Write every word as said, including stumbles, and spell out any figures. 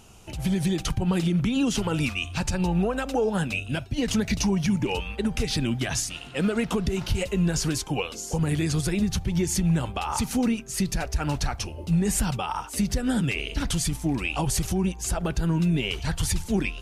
Vile vile tupo Maili Mbili Usomalini, hata Ngong'ona Bwawani, na pia tuna kituo UDOM Education Ujasi, Americo Daycare and Nursery Schools. Kwa maelezo zaidi tupigie simu namba sifuri sita tano tatu nne saba sita nane tatu sifuri au sifuri saba tano nne tatu sifuri